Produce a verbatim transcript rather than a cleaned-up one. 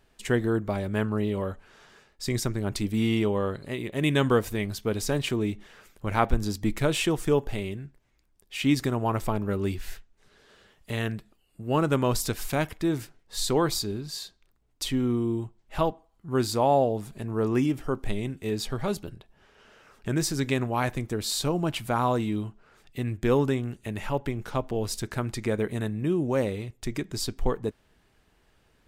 triggered by a memory or seeing something on T V or any, any number of things. But essentially what happens is because she'll feel pain, she's going to want to find relief. And one of the most effective sources to help resolve and relieve her pain is her husband. And this is again why I think there's so much value in building and helping couples to come together in a new way to get the support that